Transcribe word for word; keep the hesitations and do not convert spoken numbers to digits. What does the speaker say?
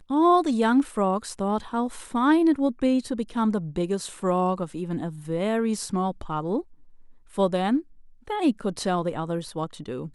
All the young frogs thought how fine it would be to become the biggest frog of even a very small puddle, for then they could tell the others what to do.